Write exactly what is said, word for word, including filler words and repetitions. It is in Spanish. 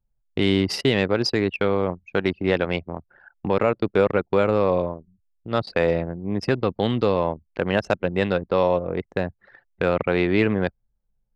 Y sí, me parece que yo, yo elegiría lo mismo. Borrar tu peor recuerdo, no sé, en cierto punto terminás aprendiendo de todo, ¿viste? Pero revivir mi